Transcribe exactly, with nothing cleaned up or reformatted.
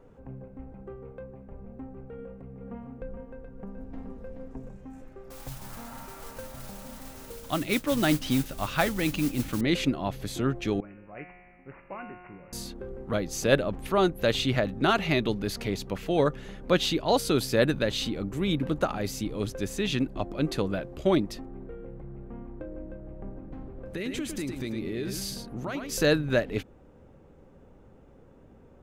On April nineteenth, a high-ranking information officer, Joanne Wright, responded to us. Wright said up front that she had not handled this case before, but she also said that she agreed with the I C O's decision up until that point. The interesting thing is, Wright said that if